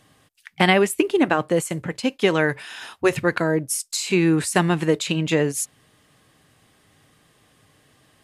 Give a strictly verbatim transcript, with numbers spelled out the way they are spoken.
And I was thinking about this in particular with regards to some of the changes